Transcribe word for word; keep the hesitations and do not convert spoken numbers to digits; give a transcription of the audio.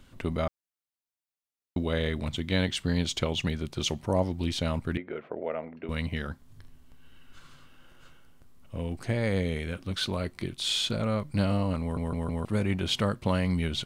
to about the way. Once again, experience tells me that this will probably sound pretty good for what I'm doing here. Okay, that looks like it's set up now, and we're, we're, we're ready to start playing music.